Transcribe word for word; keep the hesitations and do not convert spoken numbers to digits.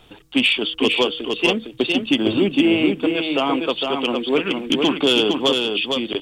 тысяча сто двадцать семь посетили людей, коммерсантов, с которыми говорили, и только двадцать четыре